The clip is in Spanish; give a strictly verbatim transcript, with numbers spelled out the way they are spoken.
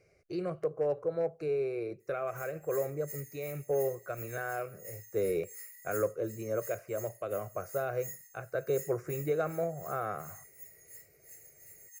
y nos tocó como que trabajar en Colombia por un tiempo, caminar, este, a lo, el dinero que hacíamos, pagamos pasajes, hasta que por fin llegamos a